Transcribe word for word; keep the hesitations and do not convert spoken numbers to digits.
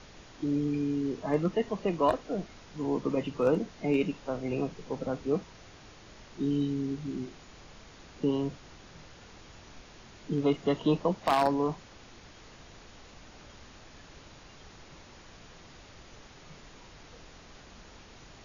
E aí não sei se você gosta do, do Bad Bunny, é ele que tá vindo aqui pro Brasil. E sim. E vai ser aqui em São Paulo.